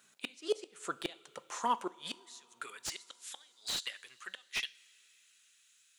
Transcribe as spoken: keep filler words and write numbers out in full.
It is easy to forget that the proper use of goods is the final step in production.